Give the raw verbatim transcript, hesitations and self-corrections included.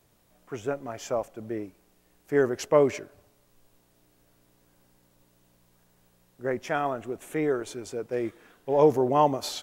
present myself to be. Fear of exposure. The great challenge with fears is that they will overwhelm us.